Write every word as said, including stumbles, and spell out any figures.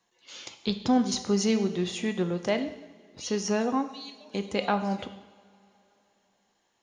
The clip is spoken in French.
Étant disposées au-dessus de l'autel, ces œuvres étaient avant tout